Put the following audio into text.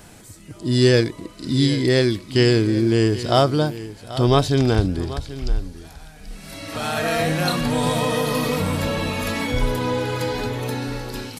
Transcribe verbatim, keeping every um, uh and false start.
Y el, y el que les habla, Tomás Hernández. Para el amor.